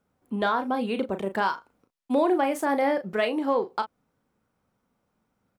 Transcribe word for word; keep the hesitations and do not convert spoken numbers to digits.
Norma ஈடுபட்டிருக்கா. மூணு வயசான brain how